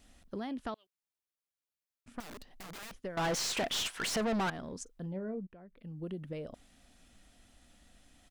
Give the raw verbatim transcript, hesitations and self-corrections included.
The land fell in front, and beneath their eyes stretched for several miles a narrow, dark, and wooded vale.